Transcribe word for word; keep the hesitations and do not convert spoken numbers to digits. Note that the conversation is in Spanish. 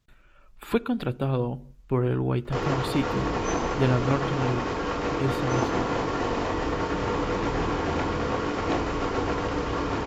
Fue contratado por el Waitakere City de la Northern League ese mismo año.